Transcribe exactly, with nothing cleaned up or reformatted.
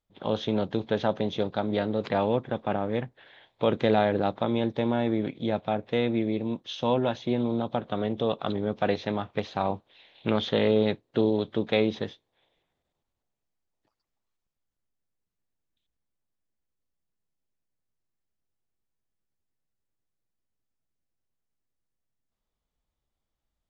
o si no te gustó esa pensión cambiándote a otra para ver, porque la verdad para mí el tema de vivir, y aparte de vivir m- solo así en un apartamento, a mí me parece más pesado. No sé, tú, tú qué dices.